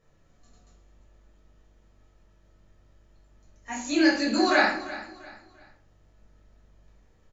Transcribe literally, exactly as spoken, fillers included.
Афина, ты дура!